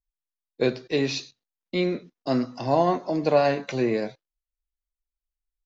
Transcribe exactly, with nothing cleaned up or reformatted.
It is yn in hân omdrei klear.